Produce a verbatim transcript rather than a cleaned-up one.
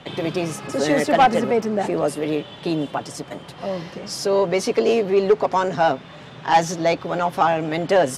activities. So she used to participate in that? She was very keen participant. Okay. So basically we look upon her as like one of our mentors.